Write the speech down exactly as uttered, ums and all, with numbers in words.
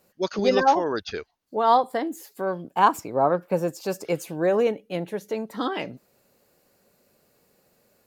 What can we you look know, forward to? Well, thanks for asking, Robert, because it's just, it's really an interesting time.